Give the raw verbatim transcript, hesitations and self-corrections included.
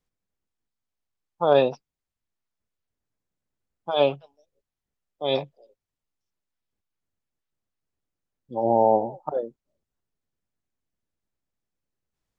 はい、はい、はい。おー、はい、